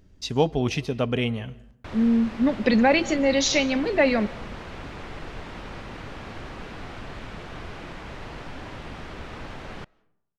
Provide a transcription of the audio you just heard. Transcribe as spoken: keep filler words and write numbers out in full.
всего получить одобрение? Ну, предварительное решение мы даем.